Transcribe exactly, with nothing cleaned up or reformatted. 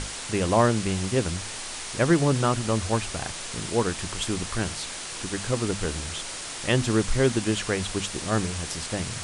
The alarm being given, everyone mounted on horseback in order to pursue the prince, to recover the prisoners, and to repair the disgrace which the army had sustained.